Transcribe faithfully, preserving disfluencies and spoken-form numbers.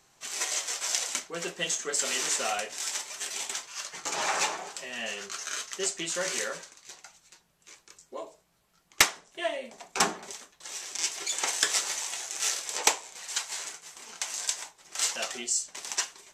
with a pinch twist on either side. And this piece right here. Whoa! Yay! That piece